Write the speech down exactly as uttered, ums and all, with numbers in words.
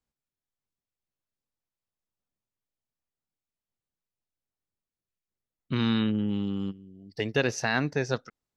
Mm, está interesante esa